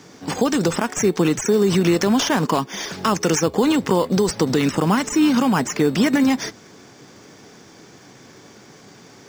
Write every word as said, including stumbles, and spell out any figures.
Входив до фракції політсили Юлії Тимошенко, автор законів про доступ до інформації, громадські об'єднання